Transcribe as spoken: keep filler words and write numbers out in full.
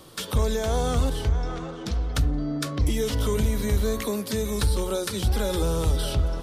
Olhar e eu escolhi viver contigo sobre as estrelas.